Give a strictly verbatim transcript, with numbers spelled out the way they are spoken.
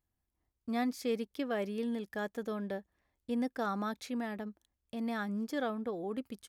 ഞാൻ ശരിയ്ക്ക് വരിയിൽ നിൽക്കാത്തതോണ്ട് ഇന്ന് കാമാക്ഷി മാഡം എന്നെ അഞ്ച് റൗണ്ട് ഓടിപ്പിച്ചു.